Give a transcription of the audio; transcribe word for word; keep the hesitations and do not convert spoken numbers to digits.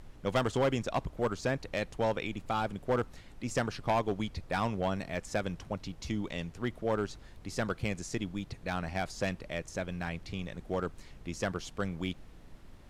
November soybeans up a quarter cent at twelve eighty-five and a quarter. December Chicago wheat down one at seven twenty-two and three quarters. December Kansas City wheat down a half cent at seven nineteen and a quarter. December spring wheat